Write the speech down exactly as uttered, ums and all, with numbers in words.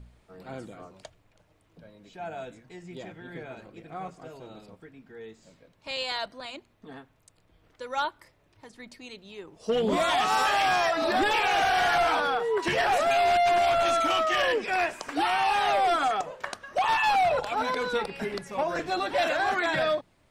I have Shout outs, Izzy yeah, Chavarria, Ethan oh, Costello, Brittany Grace. Okay. Hey, uh, Blaine. Yeah. The Rock has retweeted you. Holy yes! Yeah! Yeah! Yes! The Rock is cooking! Yes! Yeah! Woo! I'm gonna go take a pee and celebrate. Holy, look at it! There we go!